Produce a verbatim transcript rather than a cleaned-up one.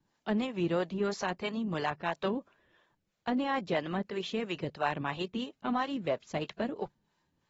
અને વિરોધીઓ સાથેની મુલાકાતો અને આ જનમત વિશે વિગતવાર માહિતી અમારી વેબસાઇટ પર